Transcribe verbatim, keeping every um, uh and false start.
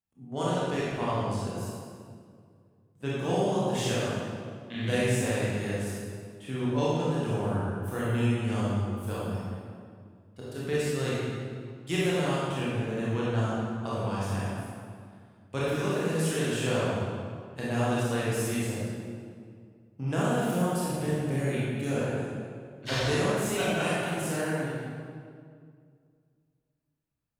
One of the big problems is the goal of the show, Mhm. they say, is to open the door for a new young filmmaker. To to basically give them an opportunity that they would not otherwise have. But if you look at the history of the show, and now this latest season, none of the films have been very good. Like, they don't seem that concerned